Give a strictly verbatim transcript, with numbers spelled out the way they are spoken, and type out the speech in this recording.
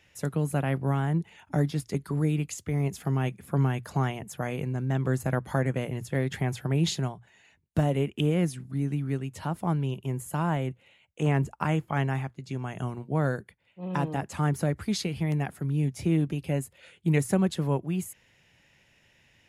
circles that I run are just a great experience for my for my clients, right? And the members that are part of it. And it's very transformational. But it is really, really tough on me inside. And I find I have to do my own work mm. at that time. So I appreciate hearing that from you too, because, you know, so much of what we